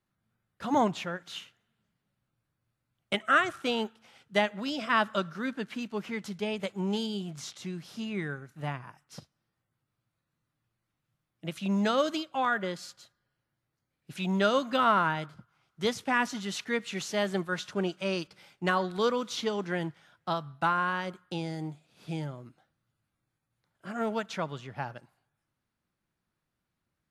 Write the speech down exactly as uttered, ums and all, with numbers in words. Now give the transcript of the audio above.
Come on, church. And I think that we have a group of people here today that needs to hear that. And if you know the artist, if you know God, this passage of Scripture says in verse twenty-eight, now little children, abide in Him. I don't know what troubles you're having.